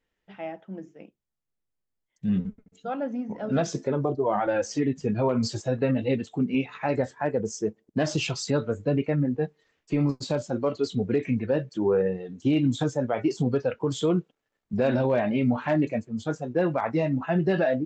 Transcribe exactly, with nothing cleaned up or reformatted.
حياتهم ازاي. مم. موضوع لذيذ قوي. نفس الكلام برضو على سيرة اللي هو المسلسلات دايما اللي هي بتكون ايه حاجة في حاجة بس نفس الشخصيات بس ده بيكمل ده. في مسلسل برضو اسمه بريكنج باد وجي المسلسل اللي بعديه اسمه بيتر كول سول. ده اللي هو يعني ايه محامي كان في المسلسل ده وبعديها المحامي ده بقى